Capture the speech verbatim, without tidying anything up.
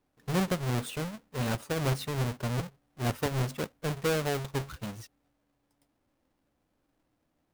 l'intervention et la formation, notamment la formation interentreprise.